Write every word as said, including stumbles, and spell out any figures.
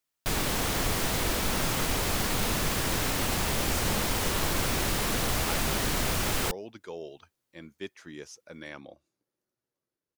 Rolled gold and vitreous enamel.